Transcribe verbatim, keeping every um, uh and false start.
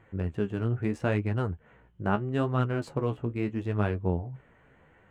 맺어주는 회사에게는 남녀만을 서로 소개해주지 말고